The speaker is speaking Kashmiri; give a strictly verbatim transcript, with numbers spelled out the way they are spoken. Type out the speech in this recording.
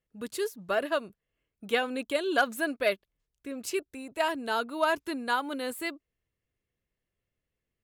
بہٕ چھس برہم گیونہٕ کین لفظن پیٹھ۔ تم چھ تیٖتیٛاہ ناگوار تہٕ نامنٲسب۔